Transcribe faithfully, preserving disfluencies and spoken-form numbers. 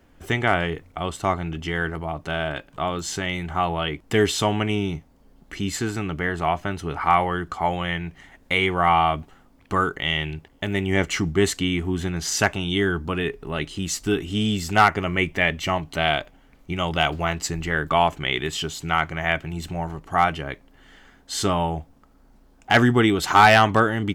I think I, I was talking to Jared about that. I was saying how, like, there's so many pieces in the Bears offense with Howard, Cohen, A-Rob, Burton, and then you have Trubisky, who's in his second year, but it like he's still he's not gonna make that jump that you know that Wentz and Jared Goff made. It's just not gonna happen. He's more of a project. So everybody was high on Burton